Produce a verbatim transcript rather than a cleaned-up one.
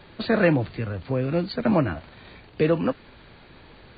No cerremos Tierra del Fuego, no cerremos nada. Pero no